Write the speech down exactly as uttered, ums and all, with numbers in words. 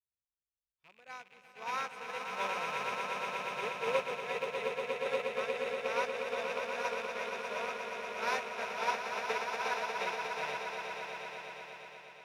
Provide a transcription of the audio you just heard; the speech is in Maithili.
हमरा विश्वास नहीं भऽ रहल जे ओ लोकनि